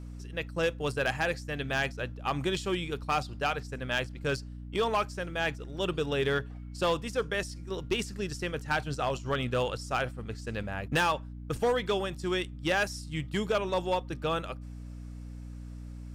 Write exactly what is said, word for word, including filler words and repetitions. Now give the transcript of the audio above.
in the clip was that I had extended mags. I, I'm going to show you a class without extended mags because you unlock extended mags a little bit later. So these are basically basically the same attachments I was running though, aside from extended mag. Now, before we go into it, yes, you do got to level up the gun